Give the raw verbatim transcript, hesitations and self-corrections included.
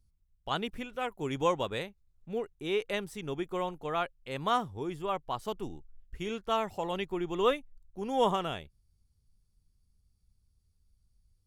পানী ফিল্টাৰ কৰিবৰ বাবে মোৰ এ এম চি নৱীকৰণ কৰাৰ এমাহ হৈ যোৱাৰ পাছতো ফিল্টাৰ সলনি কৰিবলৈ কোনো অহা নাই।